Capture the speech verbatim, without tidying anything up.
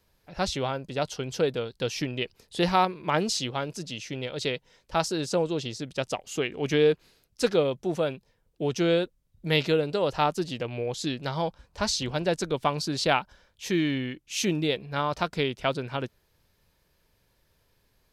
他喜欢比较纯粹的的训练，所以他蛮喜欢自己训练，而且他是生活作息是比较早睡的。我觉得这个部分，我觉得每个人都有他自己的模式，然后他喜欢在这个方式下去训练，然后他可以调整他的。